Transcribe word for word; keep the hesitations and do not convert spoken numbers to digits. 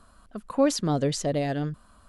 "Of course, Mother," said Adam.